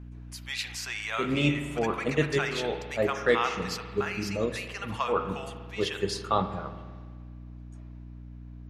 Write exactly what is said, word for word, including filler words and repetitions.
The need for individual titration would be most important with this compound.